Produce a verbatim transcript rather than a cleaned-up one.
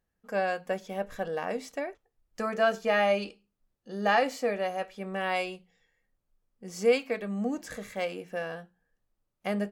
uh, dat je hebt geluisterd. Doordat jij luisterde heb je mij zeker de moed gegeven en de